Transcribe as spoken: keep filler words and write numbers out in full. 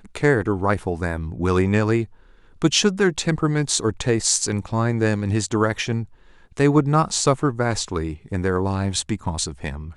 care to rifle them willy-nilly, but should their temperaments or tastes incline them in his direction, they would not suffer vastly in their lives because of him.